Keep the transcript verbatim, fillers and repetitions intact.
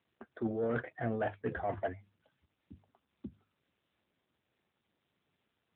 to work and left the company.